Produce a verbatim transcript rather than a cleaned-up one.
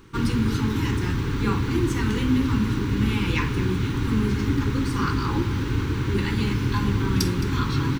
จริงๆเขาอยากจะหยอกเล่นแซวเล่นด้วยความที่เขาเป็นแม่อยากจะมีคอนเวอร์เซชั่นกับลูกสาวหรืออะไรอะไรประมาณนี้หรือเปล่าคะ